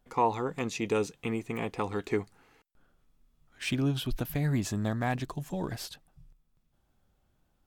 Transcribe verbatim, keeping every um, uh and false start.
call her, and she does anything I tell her to. She lives with the fairies in their magical forest.